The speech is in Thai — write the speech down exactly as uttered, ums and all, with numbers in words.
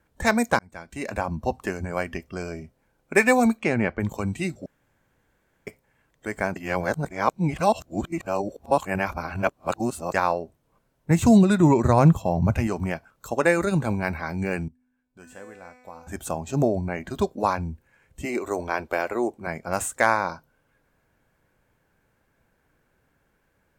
แทบไม่ต่างจากที่อดัมพบเจอในวัยเด็กเลยเรียกได้ว่ามิเกลเนี่ยเป็นคนที่หูโดยการเตียงแหวนนะครับงี้ท้อหูที่เราพอกเนี่ยนะผ่านนับประตูเจ้าในช่วงฤดูร้อนของมัธยมเนี่ยเขาก็ได้เริ่มทำงานหาเงินโดยใช้เวลากว่าสิบสองชั่วโมงในทุกๆวันที่โรงงานแปรรูปใน阿拉斯กา